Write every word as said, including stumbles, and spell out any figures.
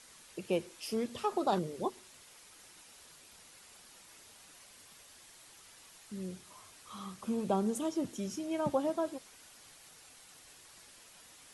이렇게 줄 타고 다니는 거? 음. 아, 그리고 나는 사실 디즈니라고 해가지고